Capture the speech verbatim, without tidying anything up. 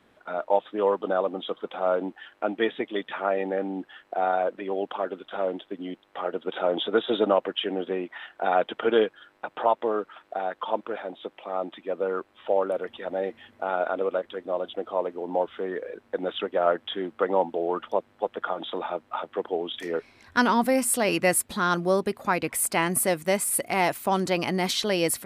uh, of the urban elements of the town and basically tying in uh, the old part of the town to the new part of the town. So this is an opportunity uh, to put a, a proper, uh, comprehensive plan together for Letterkenny, uh, and I would like to acknowledge my colleague Owen Murphy in this regard to bring on board what, what the Council have, have proposed here. And obviously this plan will be quite extensive. This uh, funding initially is for